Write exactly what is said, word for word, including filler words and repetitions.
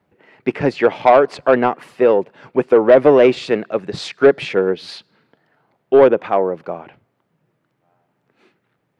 because your hearts are not filled with the revelation of the Scriptures or the power of God.